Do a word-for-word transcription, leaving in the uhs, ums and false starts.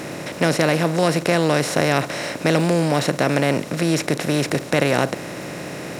Ne on siellä ihan vuosikelloissa ja meillä on muun muassa tämmöinen viisikymmentä viisikymmentä periaate.